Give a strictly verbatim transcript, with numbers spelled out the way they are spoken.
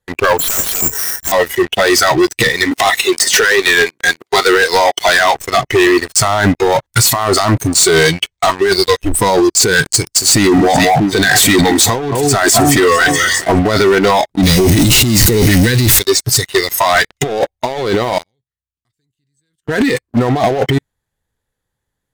process and how everything plays out with getting him back into training and, and whether it'll all play out for that period of time. But as far as I'm concerned, I'm really looking forward to, to, to seeing what, what the next few months hold for Tyson Fury and whether or not, you know, he's going to be ready for this particular fight. But all in all, I think he deserves credit, no matter what people